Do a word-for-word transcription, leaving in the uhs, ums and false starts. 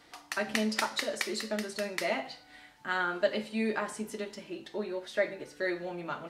I can touch it, especially if I'm just doing that. Um, but if you are sensitive to heat or your straightener gets very warm, you might want